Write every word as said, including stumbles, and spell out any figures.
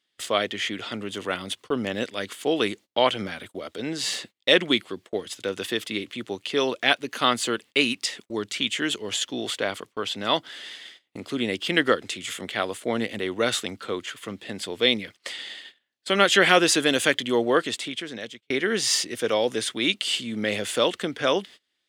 to shoot hundreds of rounds per minute like fully automatic weapons. Edweek reports that of the fifty-eight people killed at the concert, eight were teachers or school staff or personnel, including a kindergarten teacher from California and a wrestling coach from Pennsylvania. So I'm not sure how this event affected your work as teachers and educators. If at all this week, you may have felt compelled